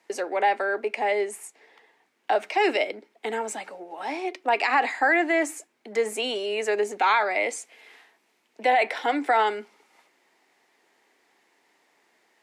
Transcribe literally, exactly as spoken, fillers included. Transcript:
or whatever because of COVID. And I was like, what? Like, I had heard of this disease or this virus that had come from